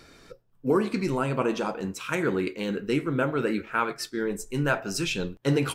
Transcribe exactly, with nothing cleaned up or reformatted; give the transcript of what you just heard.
Or you could be lying about a job entirely and they remember that you have experience in that position and then call